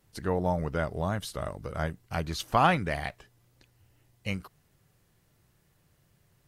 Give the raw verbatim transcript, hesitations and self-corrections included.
to go along with that lifestyle. But I, I just find that inc-